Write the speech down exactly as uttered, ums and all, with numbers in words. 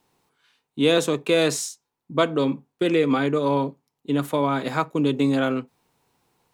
yeso kees baɗɗo pele maido o ina fawa e hakkunde dingiral